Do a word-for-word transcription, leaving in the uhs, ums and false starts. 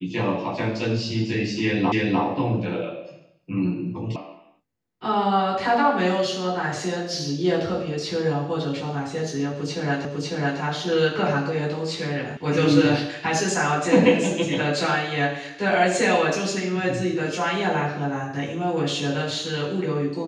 比较好像珍惜这些劳些劳动的嗯工作。呃，他倒没有说哪些职业特别缺人，或者说哪些职业不缺人，不缺人，他是各行各业都缺人。我就是还是想要坚定自己的专业，对，而且我就是因为自己的专业来荷兰的，因为我学的是物流与供